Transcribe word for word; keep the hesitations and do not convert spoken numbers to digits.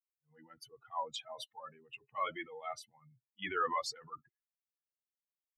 and we went to a college house party, which will probably be the last one either of us ever